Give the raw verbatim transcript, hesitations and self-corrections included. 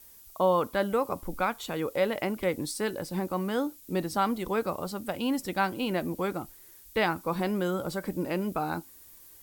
Og der lukker Pogačar jo alle angrebene selv. Altså han går med med det samme, de rykker, og så hver eneste gang en af dem rykker, der går han med, og så kan den anden bare